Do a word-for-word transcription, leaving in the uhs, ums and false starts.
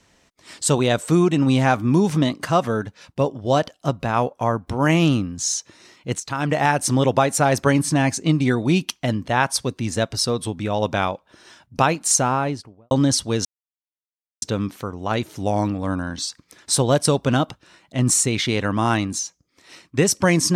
So we have food and we have movement covered, but what about our brains? It's time to add some little bite-sized brain snacks into your week, and that's what these episodes will be all about. Bite-sized wellness wisdom for lifelong learners. So let's open up and satiate our minds. This brain snack